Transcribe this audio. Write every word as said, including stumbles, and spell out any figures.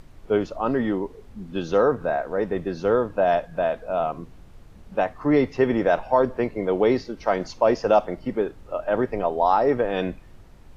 those under you deserve that, right? They deserve that that um, that creativity, that hard thinking, the ways to try and spice it up and keep it uh, everything alive. And